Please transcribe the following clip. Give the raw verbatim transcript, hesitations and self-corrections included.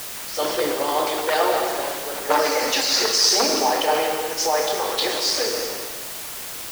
something wrong in balance. Well, it just, it seemed like, I mean, it's like, you know, give us the